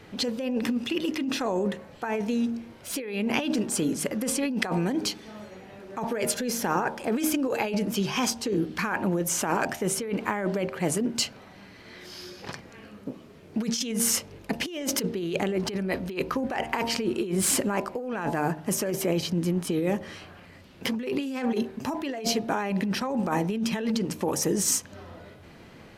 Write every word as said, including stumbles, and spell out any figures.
which are then completely controlled by the Syrian agencies. The Syrian government operates through SARC. Every single agency has to partner with SARC, the Syrian Arab Red Crescent, which is appears to be a legitimate vehicle, but actually is, like all other associations in Syria, completely heavily populated by and controlled by the intelligence forces